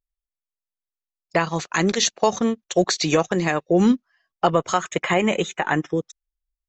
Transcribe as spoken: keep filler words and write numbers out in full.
Darauf angesprochen, druckste Jochen herum, aber brachte keine echte Antwort.